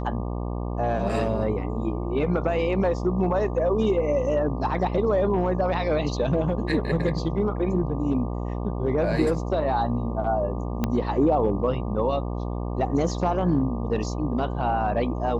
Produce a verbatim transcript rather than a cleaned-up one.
آه يعني يا اما بقى يا اما اسلوب مميز قوي آه حاجه حلوه، يا اما مميز قوي حاجه وحشه. ما كانش فيه ما بين البنين بجد يا ايوه اسطى يعني. آه دي, دي حقيقه والله، ان هو لا ناس فعلا مدرسين دماغها رايقه